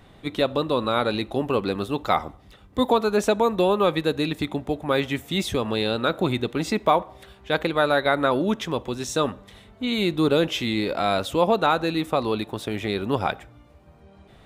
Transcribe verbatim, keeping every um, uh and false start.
que abandonar ali com problemas no carro. Por conta desse abandono, a vida dele fica um pouco mais difícil amanhã na corrida principal, já que ele vai largar na última posição. E durante a sua rodada ele falou ali com seu engenheiro no rádio.